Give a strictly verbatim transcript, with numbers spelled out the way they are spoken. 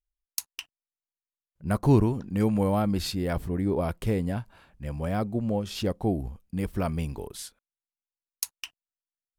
Nakuru nĩ ũmwe wa mĩciĩ ya bũrũri wa Kenya, na ĩmwe ya ngumo cia kũu nĩ flamingos.